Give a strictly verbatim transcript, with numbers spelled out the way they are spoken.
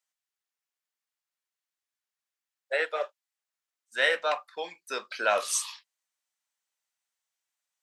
Selber, selber Punkteplatz.